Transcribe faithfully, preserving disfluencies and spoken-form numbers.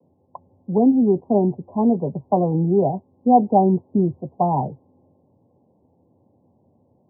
When he returned to Canada the following year, he had gained few supplies.